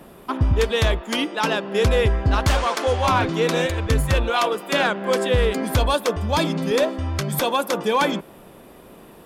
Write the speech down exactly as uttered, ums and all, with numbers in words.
If they agree, now they're bene. Now time I go walk again. If they say no, I will stay approaching. You supposed to do what you did. You supposed to do what you